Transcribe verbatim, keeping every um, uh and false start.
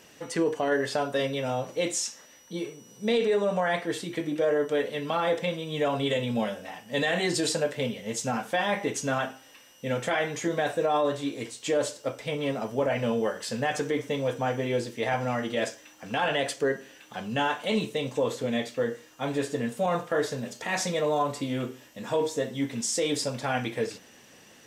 two apart or something, you know, it's you, maybe a little more accuracy could be better, but in my opinion, you don't need any more than that. And that is just an opinion. It's not fact. It's not, you know, tried and true methodology. It's just opinion of what I know works. And that's a big thing with my videos. If you haven't already guessed, I'm not an expert. I'm not anything close to an expert. I'm just an informed person that's passing it along to you in hopes that you can save some time, because